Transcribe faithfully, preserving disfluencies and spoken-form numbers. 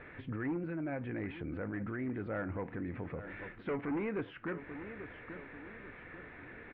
dreams and imaginations. Every dream, desire, and hope can be fulfilled. So for me, the script...